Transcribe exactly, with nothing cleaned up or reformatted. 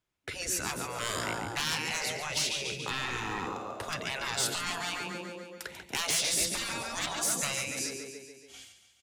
peace of mind. That is what she uh, put in her story. And she spent real estate